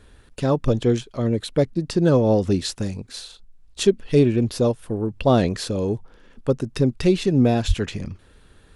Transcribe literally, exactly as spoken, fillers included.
Cowpunchers aren't expected to know all these things. Chip hated himself for replying so, but the temptation mastered him.